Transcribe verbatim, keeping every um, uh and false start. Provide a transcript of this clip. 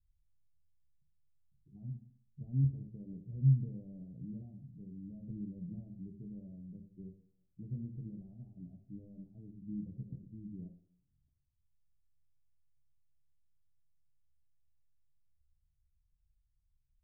تمام. يا عم خلصانة، تحب آه، نلعب اللعبة اللي لعبناها قبل كده، بس مثلا ممكن نلعبها عن أفلام، حاجة جديدة كده جديد يعني.